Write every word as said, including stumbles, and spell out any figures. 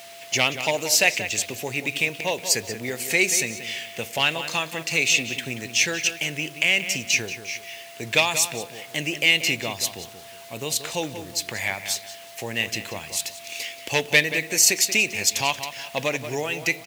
John Paul the Second, just before he became Pope, said that we are facing the final confrontation between the church and the anti-church, the gospel and the anti-gospel. Are those code words, perhaps, for an antichrist? Pope Benedict the Sixteenth has talked about a growing dictatorship